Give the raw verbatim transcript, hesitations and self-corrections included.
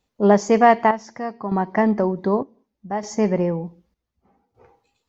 La seva tasca com a cantautor va ser breu.